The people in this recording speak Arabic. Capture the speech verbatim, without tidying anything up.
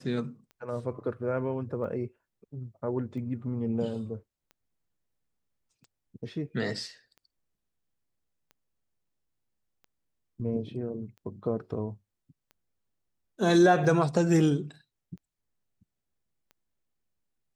يلا. انا هفكر في لعبة وانت بقى ايه، حاول تجيب مين اللاعب ده. ماشي ماشي. ماشي يلا فكرت اهو. اللاعب ده معتزل.